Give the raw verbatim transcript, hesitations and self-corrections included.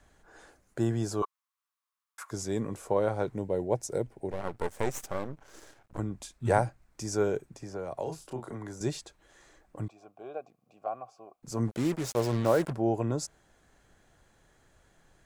Baby so gesehen und vorher halt nur bei WhatsApp oder halt bei FaceTime. Und mhm. ja, diese, dieser Ausdruck im Gesicht und diese Bilder, die, die waren noch so, so ein Baby, es war so ein Neugeborenes.